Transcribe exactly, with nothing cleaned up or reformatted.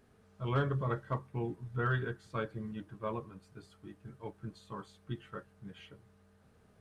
I learned about a couple very exciting new developments this week in open source speech recognition.